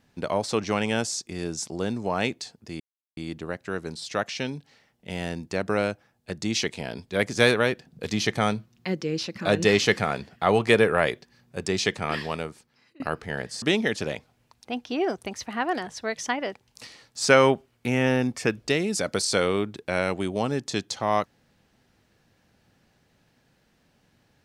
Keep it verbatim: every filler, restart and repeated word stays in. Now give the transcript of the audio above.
And also joining us is Lynn White, the, the Director of Instruction, and Deborah Adeshakhan. Did I say it right? Adeshakhan? Adeshakhan. Adeshakhan. I will get it right. Adeshakhan, one of our parents, for being here today. Thank you. Thanks for having us. We're excited. So in today's episode, uh, we wanted to talk